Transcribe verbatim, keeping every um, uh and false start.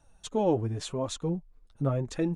score with this rascal, and I intend